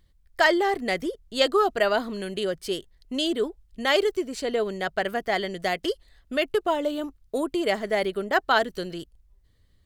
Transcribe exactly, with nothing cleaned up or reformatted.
కల్లార్ నది ఎగువ ప్రవాహం నుండి వచ్చే నీరు నైరుతి దిశలో ఉన్న పర్వతాలను దాటి మెట్టుపాళయం ఊటీ రహదారి గుండా పారుతుంది.